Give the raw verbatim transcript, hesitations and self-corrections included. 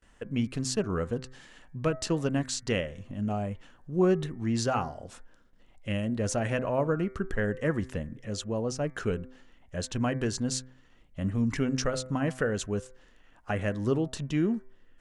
let me consider of it, but till the next day, and I would resolve. And as I had already prepared everything as well as I could as to my business, and whom to entrust my affairs with, I had little to do